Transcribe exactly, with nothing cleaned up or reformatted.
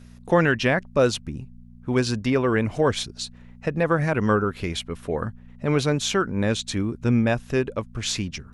Coroner Jack Busby, who was a dealer in horses, had never had a murder case before and was uncertain as to the method of procedure.